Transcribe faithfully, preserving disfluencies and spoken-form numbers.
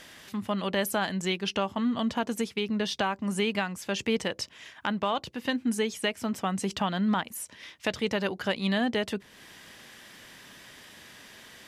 von Odessa in See gestochen und hatte sich wegen des starken Seegangs verspätet. An Bord befinden sich sechsundzwanzig Tonnen Mais. Vertreter der Ukraine, der Türkei